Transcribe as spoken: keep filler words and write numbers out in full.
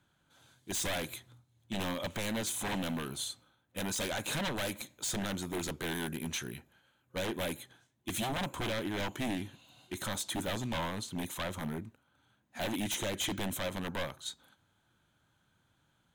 It's like, you know, a band has four members, and it's like, I kind of like sometimes that there's a barrier to entry, right? Like, if you want to put out your L P, it costs two thousand dollars to make five hundred. Have each guy chip in five hundred bucks.